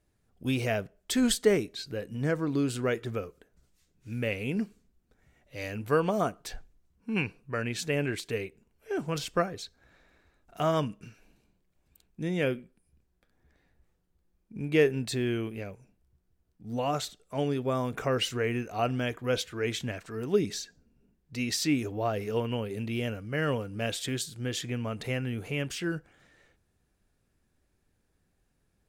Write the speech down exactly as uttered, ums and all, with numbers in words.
We have two states that never lose the right to vote, Maine and Vermont. Hmm, Bernie Sanders state. Eh, what a surprise. Um, then, you know, get into, you know, lost only while incarcerated, automatic restoration after release. D C, Hawaii, Illinois, Indiana, Maryland, Massachusetts, Michigan, Montana, New Hampshire.